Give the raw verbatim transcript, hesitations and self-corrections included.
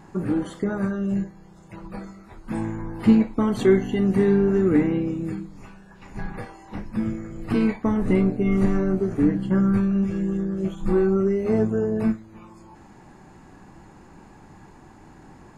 blue sky. Keep on searching through the rain. Keep on thinking of the good times. Will they ever